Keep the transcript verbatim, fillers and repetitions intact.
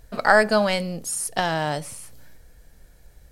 Argoin uh,